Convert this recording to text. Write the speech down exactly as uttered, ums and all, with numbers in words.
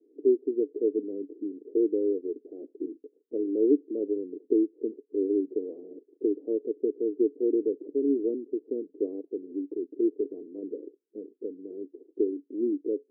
cases of COVID nineteen per day over the past week, the lowest level in the state since early July. State health officials reported a twenty-one percent drop in weekly cases on Monday. That's the ninth straight week of